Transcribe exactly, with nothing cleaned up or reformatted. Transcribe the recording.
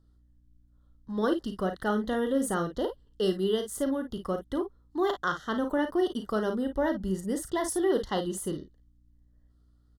মই টিকট কাউণ্টাৰলৈ যাওঁতে এমিৰেটছে মোৰ টিকটটো মই আশা নকৰাকৈ ইকনমিৰ পৰা বিজনেছ ক্লাছলৈ উঠাই দিছিল।